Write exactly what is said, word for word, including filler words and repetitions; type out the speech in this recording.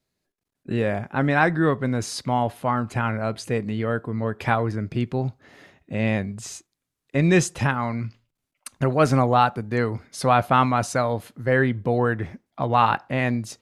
Yeah, I mean, I grew up in this small farm town in upstate New York with more cows than people, and in this town, there wasn't a lot to do, so I found myself very bored a lot, and